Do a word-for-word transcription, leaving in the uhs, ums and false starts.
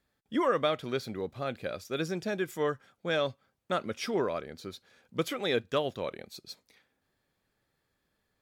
You are about to listen to a podcast that is intended for, well, not mature audiences, but certainly adult audiences.